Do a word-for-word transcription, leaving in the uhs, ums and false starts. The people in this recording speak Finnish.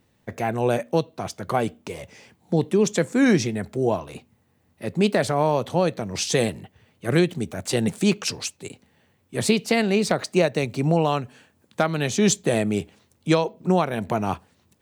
ole ottaa sitä kaikkea, mutta just se fyysinen puoli, että miten sä oot hoitanut sen ja rytmität sen fiksusti. Ja sitten sen lisäksi tietenkin mulla on tämmöinen systeemi jo nuorempana,